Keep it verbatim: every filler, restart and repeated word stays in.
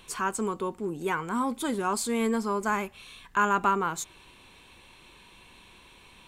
差这么多不一样。然后最主要是因为那时候在阿拉巴马。